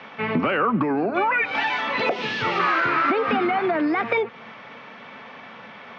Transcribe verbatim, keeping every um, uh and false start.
They're great! Think they learned their lesson?